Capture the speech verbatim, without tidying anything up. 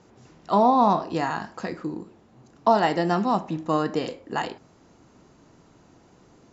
oh ya quite cool or like the number of people that like